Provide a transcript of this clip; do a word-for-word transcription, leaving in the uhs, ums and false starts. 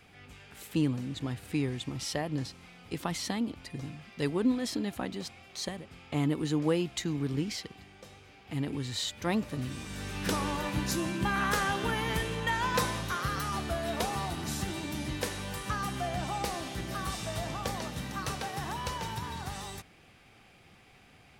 feelings, my fears, my sadness, if I sang it to them. They wouldn't listen if I just said it. And it was a way to release it. And it was a strengthening. Come to my window, I'll be home soon. I'll be home, I'll be home, I'll be home.